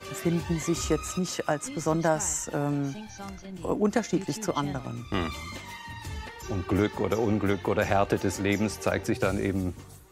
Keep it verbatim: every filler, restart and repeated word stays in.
Finden sich jetzt nicht als besonders ähm, unterschiedlich zu anderen. Hm. Und Glück oder Unglück oder Härte des Lebens zeigt sich dann eben